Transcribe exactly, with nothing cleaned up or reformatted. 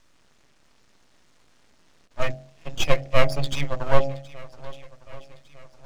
I checked access G one.